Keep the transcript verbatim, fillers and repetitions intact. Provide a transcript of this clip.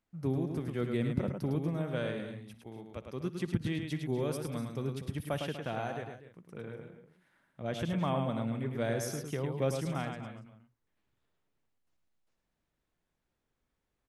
Adulto, videogame pra tudo, né, velho? Tipo, pra todo tipo de, de gosto, mano, todo tipo de faixa etária. Puta, eu acho animal, mano, é um universo que eu gosto demais, mano.